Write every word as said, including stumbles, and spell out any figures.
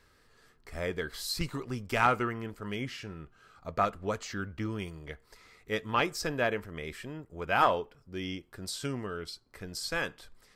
Okay, they're secretly gathering information about what you're doing. It might send that information without the consumer's consent.